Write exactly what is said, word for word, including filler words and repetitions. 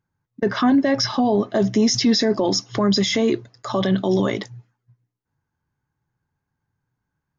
The convex hull of these two circles forms a shape called an oloid.